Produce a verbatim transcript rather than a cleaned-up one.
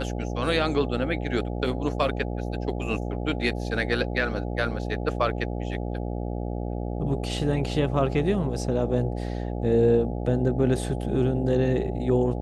birkaç gün sonra yangıl döneme giriyorduk. Tabii bunu fark etmesi de çok uzun sürdü. Diyetisyene gel gelmedi, gelmeseydi de fark etmeyecekti. Bu kişiden kişiye fark ediyor mu? Mesela ben e, ben de böyle süt ürünleri, yoğurt